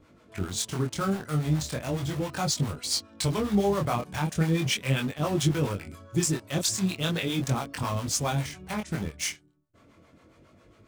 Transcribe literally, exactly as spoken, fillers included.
to return earnings to eligible customers. To learn more about patronage and eligibility, visit f c m a dot com slash patronage.